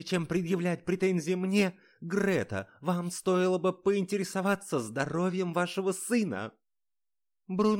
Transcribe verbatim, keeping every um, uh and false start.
чем предъявлять претензии мне, Грета, вам стоило бы поинтересоваться здоровьем вашего сына». Бруно